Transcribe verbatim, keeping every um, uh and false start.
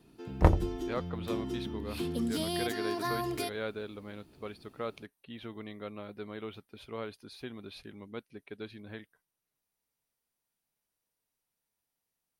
ja hakkame saama piskuga. Ilma kerekereide soitudega jäädeellu meenutab aristokraatlik kiisukuninganna ja tema ilusatesse rohelistesse silmadesse ilmub mõtlik ja tõsine helk.